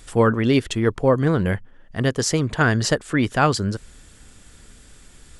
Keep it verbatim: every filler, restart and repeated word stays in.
afford relief to your poor milliner, and at the same time set free thousands